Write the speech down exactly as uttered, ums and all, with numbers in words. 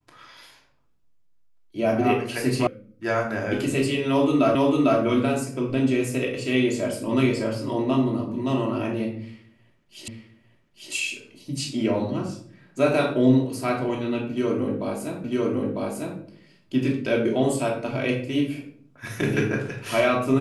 Ya bir de iki Yani seçeneğin yani iki evet. seçeneğin olduğunda ne olduğunda LoL'den sıkıldın C S şeye geçersin, ona geçersin. Ondan buna, bundan ona hani hiç hiç iyi olmaz. Zaten on saat oynanabiliyor LoL bazen. Biliyor LoL bazen. Gidip de bir on saat daha ekleyip hani hayatını